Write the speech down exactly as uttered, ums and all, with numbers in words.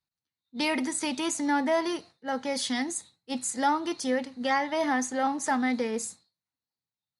Due to the city's northerly location, its longitude, Galway has long summer days.